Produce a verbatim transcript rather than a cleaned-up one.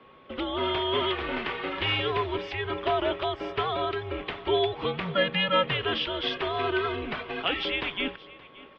Seni kara kasların, oğlum demir adıyla şaşlarım. Ay